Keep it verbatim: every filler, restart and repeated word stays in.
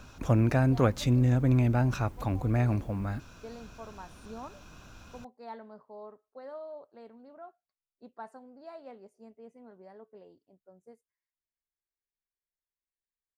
ผลการตรวจชิ้นเนื้อเป็นยังไงบ้างครับของคุณแม่ของผมอะ de la información, como que a lo mejor puedo leer un libro y pasa un día y al día siguiente ya se me olvida lo que leí. Entonces,